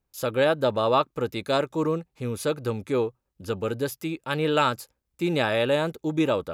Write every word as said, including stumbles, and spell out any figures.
सगळ्या दबावाक प्रतिकार करून हिंसक धमक्यो, जबरदस्ती आनी लांच ती न्यायालयांत उबी रावता.